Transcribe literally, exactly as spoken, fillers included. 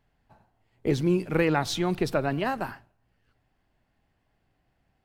Es mi relación que está dañada.